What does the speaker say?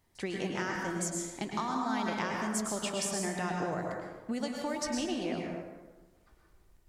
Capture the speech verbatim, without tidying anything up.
in Athens and online at athens cultural center dot org. We look forward to meeting you.